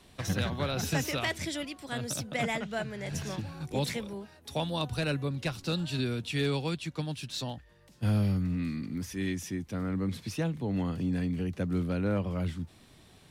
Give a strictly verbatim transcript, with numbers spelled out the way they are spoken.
Voilà, c'est ça fait ça. Pas très joli pour un aussi bel album, honnêtement. C'est bon, très beau. Trois mois après, l'album cartonne. Tu, tu es heureux. Tu comment tu te sens? euh, c'est, c'est un album spécial pour moi. Il a une véritable valeur ajoutée.